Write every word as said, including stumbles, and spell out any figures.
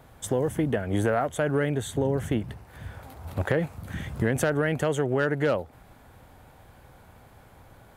Slow her feet down. Use that outside rein to slow her feet. Okay? Your inside rein tells her where to go.